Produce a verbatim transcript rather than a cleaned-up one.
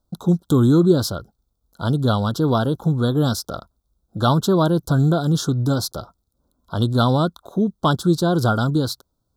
खूब तळयोबी आसात, आनी गांवाचें वारें खूब वेगळें आसता, गांवचें वारें थंड आनी शुध्द आसता, आनी गांवांत खूब पांचवीचार झाडांबी आसतात.